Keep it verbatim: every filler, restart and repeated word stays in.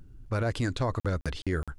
but I can't talk about that here.